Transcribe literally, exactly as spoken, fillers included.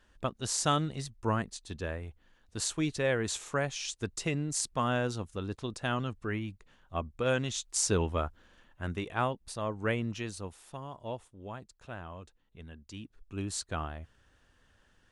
But the sun is bright today, the sweet air is fresh, the tin spires of the little town of Brieg are burnished silver, and the Alps are ranges of far-off white cloud in a deep blue sky.